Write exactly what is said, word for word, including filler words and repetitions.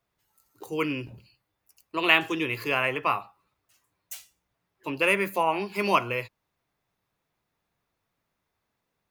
คุณ โรงแรมคุณอยู่ในเครืออะไรหรือเปล่า? ผมจะได้ไปฟ้องให้หมดเลย